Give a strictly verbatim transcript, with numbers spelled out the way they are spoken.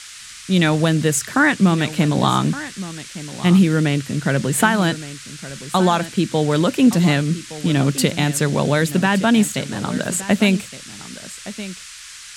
you know, when this current moment, you know, came, along, current moment came along and he remained incredibly silent, remained incredibly silent, a lot of people were looking to him, you know, to answer, well, where's the Bad Bunny statement on this? I think, I think